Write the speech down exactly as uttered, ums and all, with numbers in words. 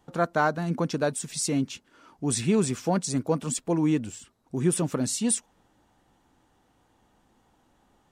tratada em quantidade suficiente. Os rios e fontes encontram-se poluídos. O Rio São Francisco